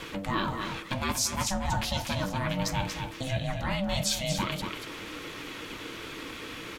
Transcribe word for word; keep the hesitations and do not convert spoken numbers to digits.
No, and that's that's a real key thing of learning is that your, your brain needs feedback.